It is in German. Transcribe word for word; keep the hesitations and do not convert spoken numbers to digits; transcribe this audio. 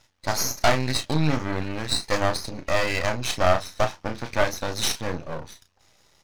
Das ist eigentlich ungewöhnlich, denn aus dem R E M-Schlaf wacht man vergleichsweise schnell auf.